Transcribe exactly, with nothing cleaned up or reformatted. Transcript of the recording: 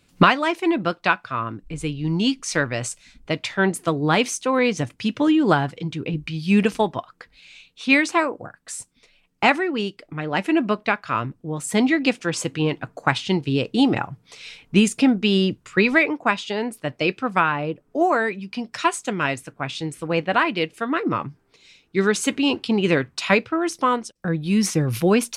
My Life in a Book dot com is a unique service that turns the life stories of people you love into a beautiful book. Here's how it works. Every week, My Life in a Book dot com will send your gift recipient a question via email. These can be pre-written questions that they provide, or you can customize the questions the way that I did for my mom. Your recipient can either type her response or use their voice